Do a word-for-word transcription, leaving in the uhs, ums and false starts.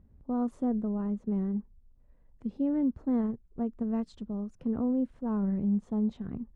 "Well said the wise man. The human plant, like the vegetables, can only flower in sunshine.